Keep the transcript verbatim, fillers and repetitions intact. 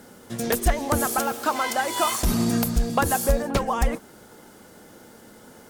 The time gonna bala come and like her, but I better know why.